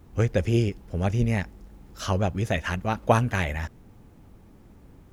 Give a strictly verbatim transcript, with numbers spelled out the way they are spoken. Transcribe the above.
เฮ้ยแต่พี่ผมว่าที่เนี่ยเขาแบบวิสัยทัศน์ว่ากว้างไกลนะ